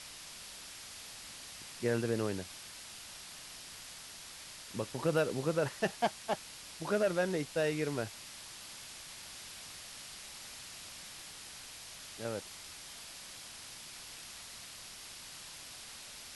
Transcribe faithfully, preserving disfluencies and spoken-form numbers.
Genelde beni oynar. Bak bu kadar bu kadar bu kadar benimle iddiaya girme. Evet.